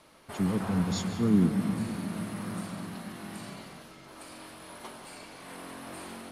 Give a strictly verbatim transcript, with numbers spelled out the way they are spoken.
to open the screw.